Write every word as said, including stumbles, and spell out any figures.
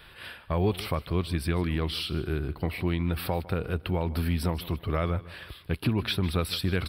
Há outros fatores, diz ele, e eles uh, confluem na falta atual de visão estruturada. Aquilo a que estamos a assistir é